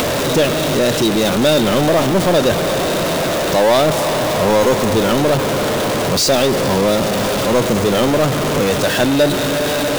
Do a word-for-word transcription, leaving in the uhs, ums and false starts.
يأتي بأعمال عمرة مفردة، طواف وهو ركن في العمرة، وسعي وهو ركن في العمرة، ويتحلل